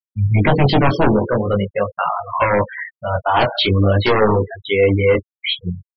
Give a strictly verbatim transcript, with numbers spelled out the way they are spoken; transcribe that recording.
每个星期都是我跟我的女朋友打，然后呃打久了就感觉也挺